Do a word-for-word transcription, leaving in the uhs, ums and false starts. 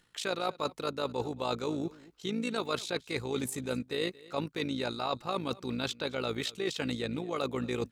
ಅಕ್ಷರ ಪತ್ರದ ಬಹುಭಾಗವು ಹಿಂದಿನ ವರ್ಷಕ್ಕೆ ಹೋಲಿಸಿದಂತೆ ಕಂಪನಿಯ ಲಾಭ ಮತ್ತು ನಷ್ಟಗಳ ವಿಶ್ಲೇಷಣೆಯನ್ನು ಒಳಗೊಂಡಿರುತ್ತದೆ.